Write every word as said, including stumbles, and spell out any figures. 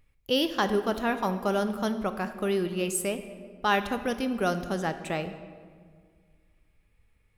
এই সাধুকথাৰ সংকলনখন প্ৰকাশ কৰি উলিয়াইছে পাৰ্থপ্ৰতীম গ্ৰন্থযাত্ৰাই